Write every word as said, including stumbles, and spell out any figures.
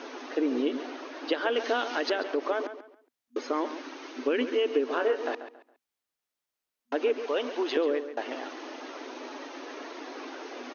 ᱟᱹᱠᱷᱨᱤᱧᱤᱡ ᱡᱟᱦᱟᱸ ᱞᱮᱠᱟ ᱟᱡᱟᱜ ᱫᱚᱠᱟᱱ ᱥᱟᱶ ᱵᱟᱹᱲᱤᱡ ᱮ ᱵᱮᱵᱷᱟᱨᱮᱫ ᱛᱟᱦᱮᱸ ᱵᱷᱟᱜᱮ ᱵᱟᱹᱧ ᱵᱩᱡᱷᱟᱹᱣᱮᱫ ᱛᱟᱦᱮᱸᱜᱼᱟ।